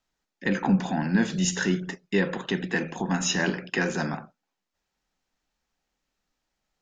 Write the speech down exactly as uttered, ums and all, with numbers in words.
Elle comprend neuf districts et a pour capitale provinciale Kasama.